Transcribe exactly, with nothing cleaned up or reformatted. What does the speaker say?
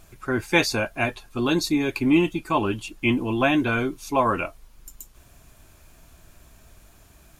a professor at Valencia Community College in Orlando, Florida.